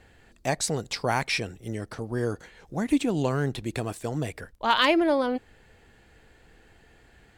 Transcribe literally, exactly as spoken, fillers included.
Excellent traction in your career. Where did you learn to become a filmmaker? Well, I'm an alum.